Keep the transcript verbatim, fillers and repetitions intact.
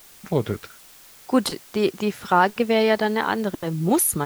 antwortet. Gut, die, die Frage wäre ja dann eine andere. Muss man